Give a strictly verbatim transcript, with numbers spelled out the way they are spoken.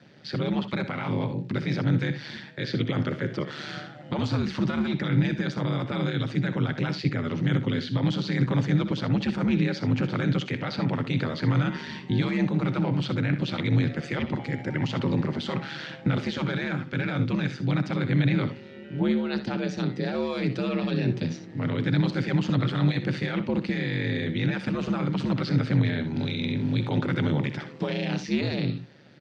Si lo hemos preparado precisamente, es el plan perfecto. Vamos a disfrutar del clarinete hasta hora de la tarde, la cita con la clásica de los miércoles. Vamos a seguir conociendo pues, a muchas familias, a muchos talentos que pasan por aquí cada semana. Y hoy en concreto vamos a tener pues, a alguien muy especial porque tenemos a todo un profesor. Narciso Perea, Pereira Antúnez, buenas tardes, bienvenido. Muy buenas tardes, Santiago y todos los oyentes. Bueno, hoy tenemos, decíamos, una persona muy especial porque viene a hacernos una, además una presentación muy, muy, muy concreta y muy bonita. Pues así es.